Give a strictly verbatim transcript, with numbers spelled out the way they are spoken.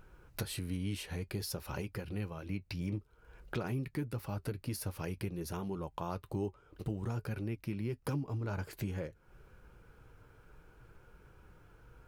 تشویش ہے کہ صفائی کرنے والی ٹیم کلائنٹ کے دفاتر کی صفائی کے نظام الاوقات کو پورا کرنے کے لیے کم عملہ رکھتی ہے۔